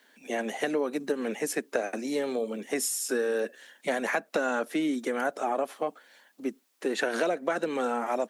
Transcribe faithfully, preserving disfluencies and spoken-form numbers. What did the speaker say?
يعني حلوة جدا من حيث التعليم ومن حيث آه، يعني حتى في جامعات أعرفها بتشغلك بعد ما على